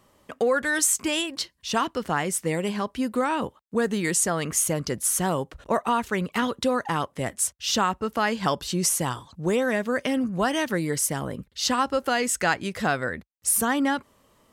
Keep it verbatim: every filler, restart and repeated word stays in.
order stage? Shopify's there to help you grow. Whether you're selling scented soap or offering outdoor outfits, Shopify helps you sell. Wherever and whatever you're selling, Shopify's got you covered. Sign up